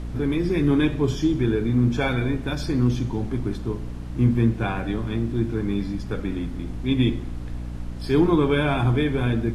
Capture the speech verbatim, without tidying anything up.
tre mesi e non è possibile rinunciare alle tasse se non si compie questo inventario entro i tre mesi stabiliti. Quindi se uno doveva, aveva il